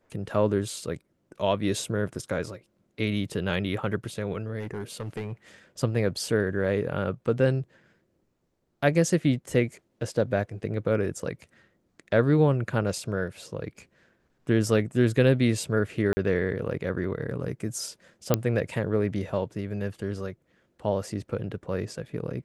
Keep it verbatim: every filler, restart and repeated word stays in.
can tell there's like obvious smurf. This guy's like eighty to ninety, one hundred percent win rate or something, something absurd, right? Uh, but then I guess if you take a step back and think about it, it's like everyone kind of smurfs. Like there's like there's gonna be a smurf here or there, like everywhere. Like it's something that can't really be helped, even if there's like policies put into place. I feel like